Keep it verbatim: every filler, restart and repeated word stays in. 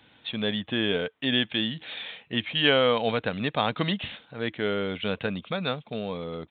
nationalités et les pays. Et puis, euh, on va terminer par un comics avec euh, Jonathan Hickman, hein, qu'on euh,